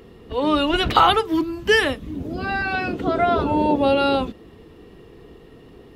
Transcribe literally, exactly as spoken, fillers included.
어, 오늘 바로 뭔데? 우와, 봐라. 오, 봐라.